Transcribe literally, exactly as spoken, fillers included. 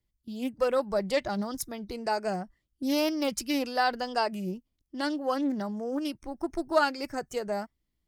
ಈಗ್ ಬರೋ ಬಜೆಟ್ ಅನೌನ್ಸ್‌ಮೆಂಟಿಂದಾಗ ಏನ್ ನೆಚ್ಚಿಗಿ ಇರ್ಲಾರ್ದಂಗಾಗಿ ನಂಗ್ ಒಂದ್ ನಮೂನಿ ಪುಕುಪುಕು ಆಗ್ಲಿಕ್ ಹತ್ಯದ.